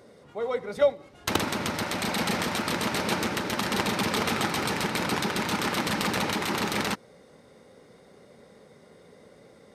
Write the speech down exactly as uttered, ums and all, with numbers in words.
Fuego y creación.